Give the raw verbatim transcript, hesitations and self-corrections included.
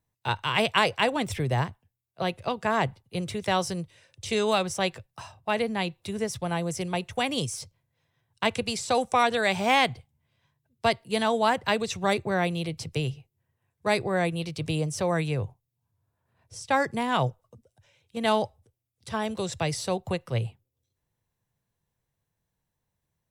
Uh, I, I I went through that. Like, oh, God, in two thousand two, I was like, oh, why didn't I do this when I was in my twenties? I could be so farther ahead. But you know what? I was right where I needed to be. Right where I needed to be, and so are you. Start now. You know, time goes by so quickly.